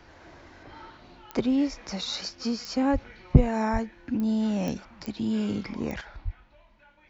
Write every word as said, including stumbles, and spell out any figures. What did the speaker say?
триста шестьдесят пять дней трейлер